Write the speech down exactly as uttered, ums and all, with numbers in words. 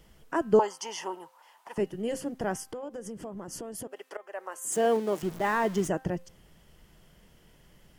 a dois de junho. O prefeito Nilson traz todas as informações sobre programação, novidades, atrativos.